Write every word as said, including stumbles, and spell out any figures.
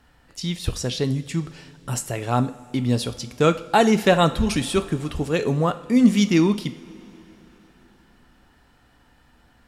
sur sa chaîne YouTube, Instagram et bien sûr TikTok. Allez faire un tour, je suis sûr que vous trouverez au moins une vidéo qui